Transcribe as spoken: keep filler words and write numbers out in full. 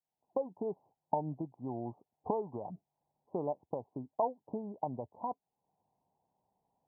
focus on the JAWS program. So let's press the Alt key and the Tab